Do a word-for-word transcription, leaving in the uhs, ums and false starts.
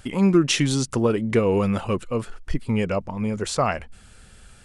The angler chooses to let it go in the hope of picking it up on the other side.